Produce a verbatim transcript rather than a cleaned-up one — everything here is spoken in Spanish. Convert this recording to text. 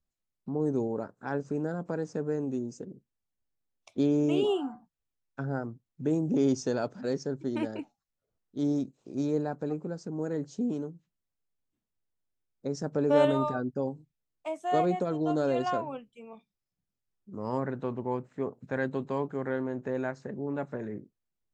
muy dura. Al final aparece Vin Diesel. Y, Sí. ajá, Vin Diesel aparece al final. Y, y en la película se muere el chino. Esa película me Pero encantó. esa ¿Tú has de visto Reto alguna Tokio de es la esas? última. No, Reto Tokio, Reto Tokio realmente es la segunda película.